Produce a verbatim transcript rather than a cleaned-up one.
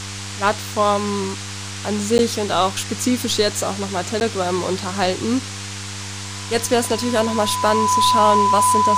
Plattformen an sich und auch spezifisch jetzt auch nochmal Telegram unterhalten. Jetzt wäre es natürlich auch nochmal spannend zu schauen, was sind das